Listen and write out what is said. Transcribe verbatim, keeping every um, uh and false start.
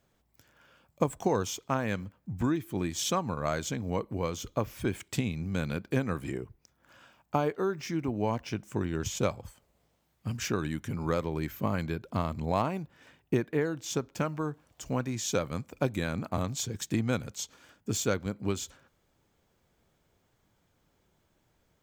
Of course, I am briefly summarizing what was a fifteen-minute interview. I urge you to watch it for yourself. I'm sure you can readily find it online. It aired September twenty-seventh, again on sixty minutes. The segment was